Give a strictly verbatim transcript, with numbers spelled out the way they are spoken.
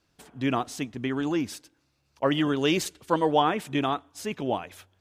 Do not seek to be released. Are you released from a wife? Do not seek a wife.